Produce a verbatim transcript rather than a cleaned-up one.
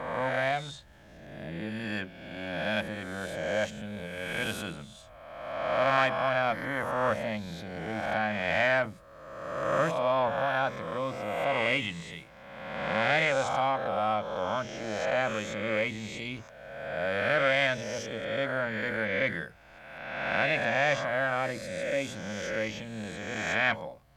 programs, criticisms. I might point out three or four things we kind of have. First of all, point out the growth of the federal agency. Many of us talk about, well, once you establish a new agency, uh, it never ends, it's just bigger and bigger and bigger. I think the National Aeronautics and Space Administration is a good example.